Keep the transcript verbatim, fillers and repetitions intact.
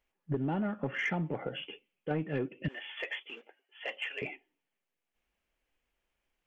The manor of Shamblehurst died out in the sixteenth century.